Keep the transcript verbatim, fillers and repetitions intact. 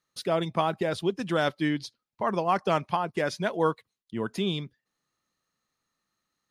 Scouting Podcast with the Draft Dudes, part of the Locked On Podcast Network, your team